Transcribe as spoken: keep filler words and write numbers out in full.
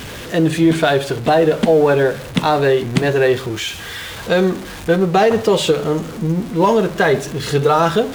en de vierhonderdvijftig. Beide all-weather A W met regenhoes. Um, we hebben beide tassen een langere tijd gedragen.